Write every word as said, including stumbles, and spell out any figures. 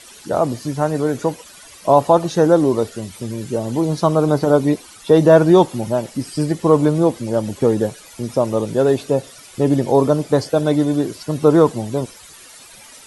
Ya abi siz hani böyle çok afaki şeylerle uğraşıyorsunuz yani. Bu insanların mesela bir şey derdi yok mu? Yani işsizlik problemi yok mu yani bu köyde insanların? Ya da işte ne bileyim organik beslenme gibi bir sıkıntıları yok mu? Değil mi?